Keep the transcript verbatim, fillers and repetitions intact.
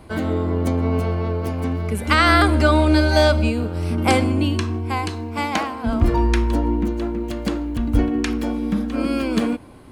'Cause I'm gonna love you anyhow.